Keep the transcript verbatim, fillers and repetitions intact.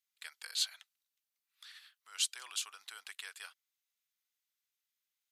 liikenteeseen. Myös teollisuuden työntekijät ja